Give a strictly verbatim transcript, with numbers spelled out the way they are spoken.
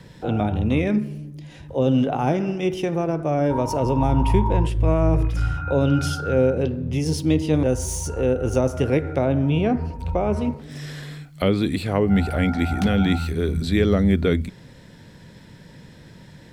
in meine Nähe. Und ein Mädchen war dabei, was also meinem Typ entsprach. Und äh, dieses Mädchen, das äh, saß direkt bei mir quasi. Also ich habe mich eigentlich innerlich äh, sehr lange dagegen